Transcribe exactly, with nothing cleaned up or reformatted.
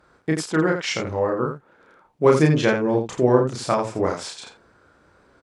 Its direction, however, was in general toward the southwest.